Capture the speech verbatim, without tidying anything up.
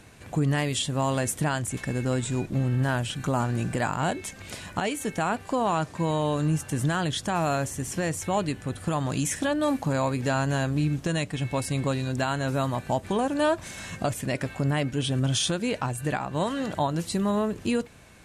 koju najviše vole stranci kada dođu u naš glavni grad. A isto tako, ako niste znali šta se sve svodi pod hromo ishranom, koja je ovih dana, da ne kažem posljednjih godinu dana, veoma popularna, ali se nekako najbrže mršavi, a zdravo, onda ćemo vam i o